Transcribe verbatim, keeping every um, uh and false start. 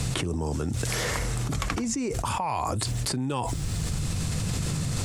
moment. Is it hard to not